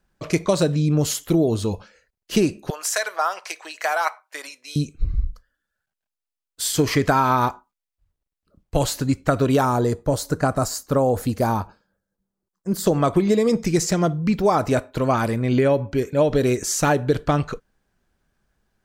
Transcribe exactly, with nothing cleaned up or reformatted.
qualche cosa di mostruoso che conserva anche quei caratteri di società post-dittatoriale, post-catastrofica, insomma quegli elementi che siamo abituati a trovare nelle op- opere cyberpunk.